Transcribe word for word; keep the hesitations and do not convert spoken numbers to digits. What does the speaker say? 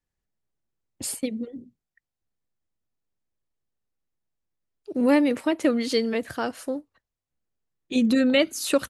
C'est bon. Ouais, mais pourquoi t'es obligé de mettre à fond? Et de mettre sur